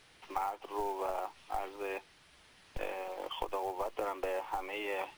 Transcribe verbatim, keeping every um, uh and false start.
مرد رو و عرض خدا قوت دارم به همه